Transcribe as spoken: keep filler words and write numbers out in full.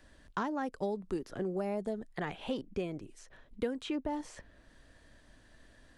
I like old boots and wear them, and I hate dandies. Don't you, Bess?